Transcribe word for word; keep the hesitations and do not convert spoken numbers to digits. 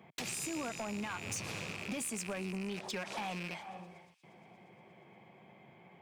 A sewer or not, this is where you meet your end.